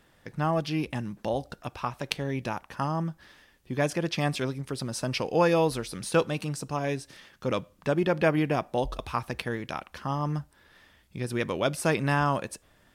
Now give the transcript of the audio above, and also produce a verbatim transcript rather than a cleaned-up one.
Technology and bulk apothecary dot com. If you guys get a chance, you're looking for some essential oils or some soap making supplies, go to w w w dot bulk apothecary dot com. You guys, we have a website now. It's